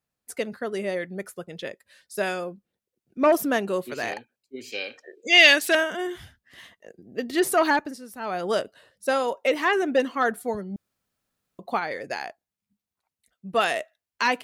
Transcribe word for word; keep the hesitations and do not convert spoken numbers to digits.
skin, curly haired, mixed looking chick. So most men go for Touché. that. Touché. Yeah, so it just so happens this is how I look. So it hasn't been hard for me to acquire that. But I